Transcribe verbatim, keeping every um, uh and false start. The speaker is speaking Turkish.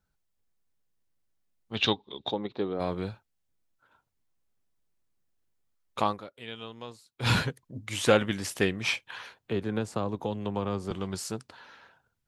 Ve çok komik de bir abi. Kanka inanılmaz güzel bir listeymiş. Eline sağlık, on numara hazırlamışsın.